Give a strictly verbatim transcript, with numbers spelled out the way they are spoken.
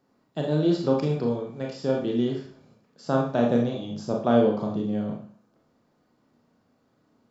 analysts looking to next year believe some tightening in supply will continue